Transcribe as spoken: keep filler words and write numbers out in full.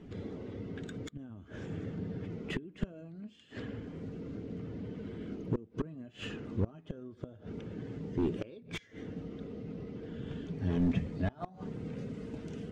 Now, two turns will bring us right over the edge, and now